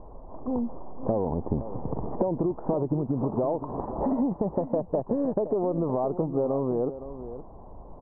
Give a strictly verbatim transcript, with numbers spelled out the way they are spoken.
Hum. Tá bom, assim. Isto é um truque que se faz aqui muito em Portugal. Acabou de nevar, como puderam ver.